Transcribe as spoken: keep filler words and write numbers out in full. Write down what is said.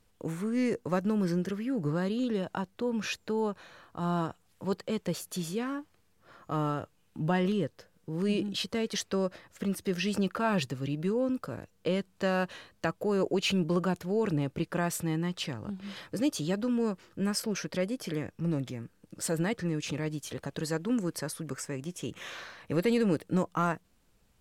Вы в одном из интервью говорили о том, что а, вот эта стезя, а, балет, вы mm-hmm. считаете, что, в принципе, в жизни каждого ребенка это такое очень благотворное, прекрасное начало. Mm-hmm. Вы знаете, я думаю, нас слушают родители, многие, сознательные очень родители, которые задумываются о судьбах своих детей. И вот они думают, ну а